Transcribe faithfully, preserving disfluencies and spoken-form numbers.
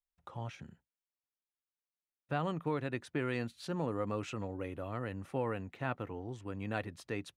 caution. Valancourt had experienced similar emotional radar in foreign capitals when United States